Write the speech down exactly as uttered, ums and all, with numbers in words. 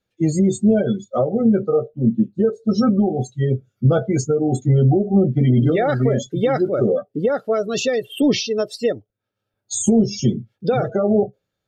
Изъясняюсь, а вы мне трактуете тексты жидовские, написанные русскими буквами, переведенные на греческий язык. Яхве означает «сущий над всем». Сущий? Да. На кого?